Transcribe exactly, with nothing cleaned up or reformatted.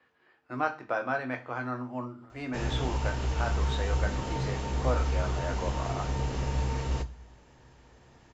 No Matti-Päi Marimekkohan on mun viimeinen sulkan hatussa, joka teki sen korkealta ja kovaa.